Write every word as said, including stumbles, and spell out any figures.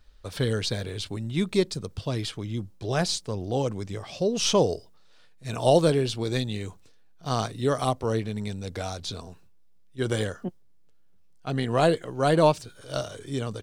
affairs, that is, when you get to the place where you bless the Lord with your whole soul and all that is within you, uh, you're operating in the God zone. You're there. I mean, right, right off, uh, you know, the